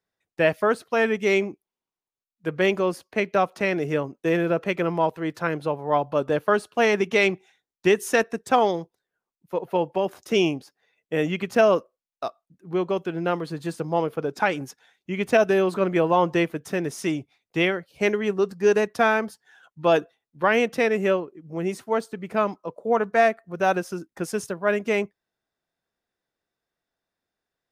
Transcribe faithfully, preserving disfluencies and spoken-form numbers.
That first play of the game, the Bengals picked off Tannehill. They ended up picking him all three times overall. But that first play of the game did set the tone for, for both teams. And you could tell, uh, we'll go through the numbers in just a moment for the Titans. You could tell that it was going to be a long day for Tennessee. Derrick Henry looked good at times, but Ryan Tannehill, when he's forced to become a quarterback without a consistent running game,